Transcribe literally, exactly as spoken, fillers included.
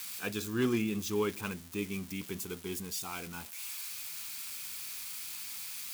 I just really enjoyed kind of digging deep into the business side, and I